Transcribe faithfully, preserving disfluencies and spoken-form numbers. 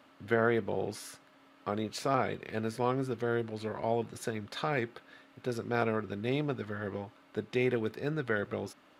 variables on each side, and as long as the variables are all of the same type, it doesn't matter the name of the variable, the data within the variables